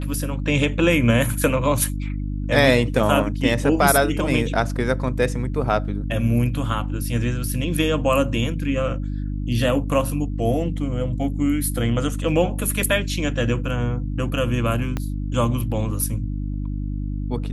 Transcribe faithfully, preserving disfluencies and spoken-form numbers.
que você não tem replay, né? Você não consegue. É muito É, então, engraçado tem que essa ou você parada também. realmente As coisas acontecem muito rápido. é muito rápido, assim, às vezes você nem vê a bola dentro e, a- e já é o próximo ponto, é um pouco estranho, mas eu fiquei, é bom que eu fiquei pertinho até, deu pra, deu pra ver vários jogos bons, assim. Pô, que